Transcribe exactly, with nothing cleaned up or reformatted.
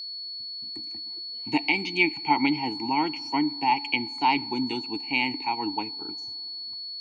The engineering compartment has large front, back, and side windows with hand-powered wipers.